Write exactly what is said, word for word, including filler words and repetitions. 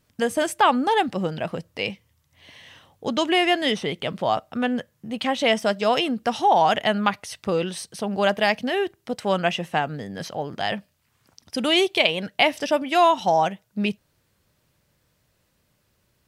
Sen stannar den på hundrasjuttio. Och då blev jag nyfiken på, men det kanske är så att jag inte har en maxpuls som går att räkna ut på tvåhundratjugofem minus ålder. Så då gick jag in, eftersom jag har mitt